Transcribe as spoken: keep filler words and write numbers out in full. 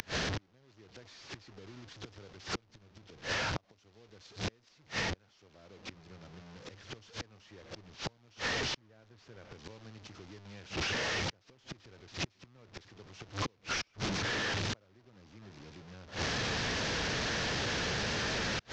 Συγκεκριμένες διατάξεις στη συμπερίληψη των θεραπευτικών κοινοτήτων, αποσοβώντας έτσι ένα σοβαρό κίνδυνο να μείνουν εκτός ενωσιακού νηφώνος χιλιάδες θεραπευόμενοι και οι οικογένειές τους, καθώς και οι θεραπευτικές κοινότητες και το προσωπικό τους. Παραλίγο να γίνει δηλαδή μια